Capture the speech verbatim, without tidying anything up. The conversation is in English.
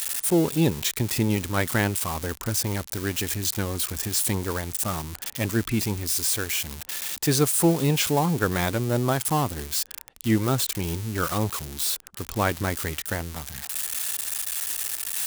Full inch, continued my grandfather, pressing up the ridge of his nose with his finger and thumb, and repeating his assertion. "'Tis a full inch longer, madam, than my father's." "You must mean your uncle's," replied my great-grandmother.